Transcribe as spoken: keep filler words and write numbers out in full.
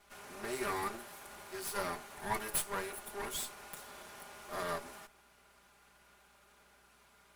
Mayon is uh, on its way, of course. Um,